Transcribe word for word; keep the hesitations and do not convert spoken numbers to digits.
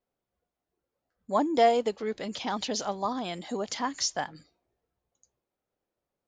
One day the group encounters a lion who attacks them.